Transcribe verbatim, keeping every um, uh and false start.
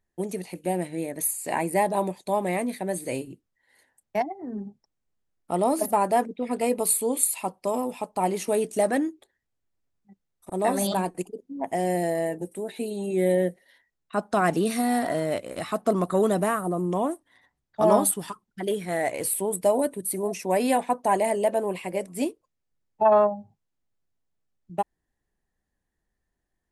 وانت بتحبيها مهوية بس عايزاها بقى محترمة يعني خمس دقايق. كان. خلاص طب. بعدها بتروحي جايبة الصوص حطاه وحط عليه شوية لبن. خلاص تمام. بعد كده آه بتروحي آه حاطة عليها آه حاطة المكرونة بقى على النار. اه. خلاص وحط عليها الصوص دوت وتسيبهم شوية وحط عليها اللبن والحاجات دي. اه.